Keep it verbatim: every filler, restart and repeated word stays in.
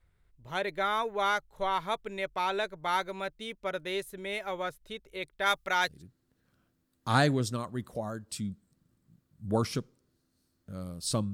भड़गांव वा ख्वाहप नेपालक बागमती प्रदेशमे अवस्थित एकटा प्राचीन I was not required to worship uh, some